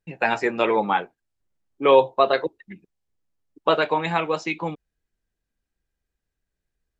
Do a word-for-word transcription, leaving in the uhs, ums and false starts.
están haciendo algo mal. Los patacones, patacón es algo así como